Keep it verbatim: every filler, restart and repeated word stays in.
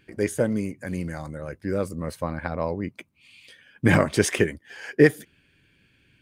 They send me an email and they're like, dude, that was the most fun I had all week. No, just kidding. If